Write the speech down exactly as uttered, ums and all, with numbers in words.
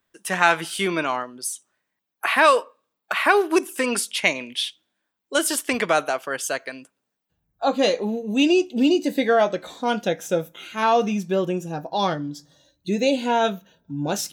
to have human arms, how how would things change? Let's just think about that for a second. Okay, we need we need to figure out the context of how these buildings have arms. Do they have muscular